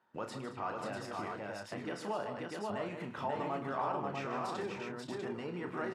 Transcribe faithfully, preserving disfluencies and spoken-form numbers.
What's in your podcast queue. And guess what? And guess what? Now you can call them on your auto insurance too. You can name your price.